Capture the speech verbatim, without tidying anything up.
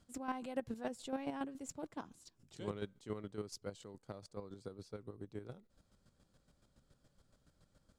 That's why I get a perverse joy out of this podcast. Do you want to do you want to do a special Castologist episode where we do that?